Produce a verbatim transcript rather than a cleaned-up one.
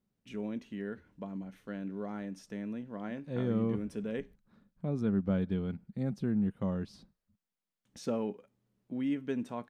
joined here by my friend Ryan Stanley. Ryan, how Ayo. are you doing today? How's everybody doing? Answer in your cars. So we've been talking